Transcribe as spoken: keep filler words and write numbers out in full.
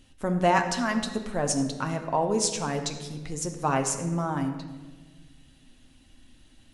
From that time to the present, I have always tried to keep his advice in mind.